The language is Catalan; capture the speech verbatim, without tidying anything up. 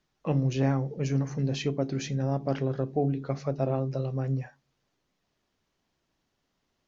El museu és una fundació patrocinada per la República Federal d'Alemanya.